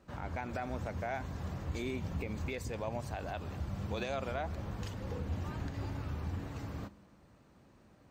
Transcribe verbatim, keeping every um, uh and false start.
Acá andamos acá y que empiece, vamos a darle. Bodega Aurrera.